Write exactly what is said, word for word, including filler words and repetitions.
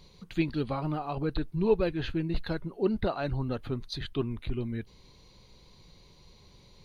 Rotwinkelwarner arbeitet nur bei Geschwindigkeiten unter hundertfünfzig Stundenkilometern.